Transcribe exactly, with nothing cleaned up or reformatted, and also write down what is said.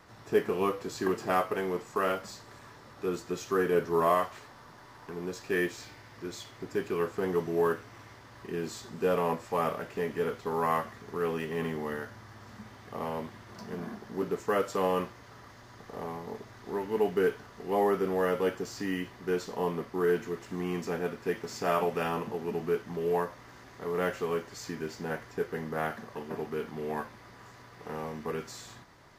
take a look to see what's happening with frets. Does the straight edge rock? And in this case, this particular fingerboard is dead on flat. I can't get it to rock really anywhere. Um, and with the frets on, uh, we're a little bit lower than where I'd like to see this on the bridge, which means I had to take the saddle down a little bit more. I would actually like to see this neck tipping back a little bit more, um, but it's